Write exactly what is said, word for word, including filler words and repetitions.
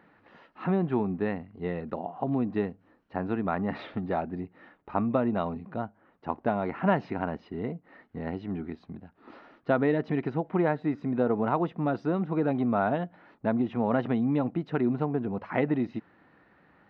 하면 좋은데, 예, 너무 이제 잔소리 많이 하시면 이제 아들이 반발이 나오니까 적당하게 하나씩 하나씩, 예, 해주시면 좋겠습니다. 자, 매일 아침 이렇게 속풀이 할 수 있습니다. 여러분, 하고 싶은 말씀, 소개 담긴 말 남겨주시면 원하시면 익명, 삐처리, 음성 변조 뭐 다 해드릴 수 있습니다.